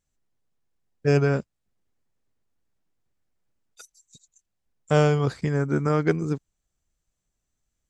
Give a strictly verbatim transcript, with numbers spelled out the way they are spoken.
Era, ah, imagínate, no, acá no se...